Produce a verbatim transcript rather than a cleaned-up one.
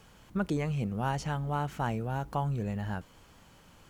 เมื่อกี้ยังเห็นว่าช่างว่าไฟว่ากล้องอยู่เลยนะครับ